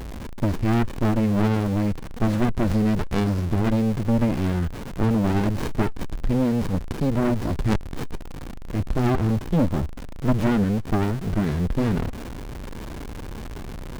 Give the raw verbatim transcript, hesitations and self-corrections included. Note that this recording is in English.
His hair floating warily was represented as darting through the air on wide-spread pinions with keyboards attached, a play on Fuge, the German for grand piano.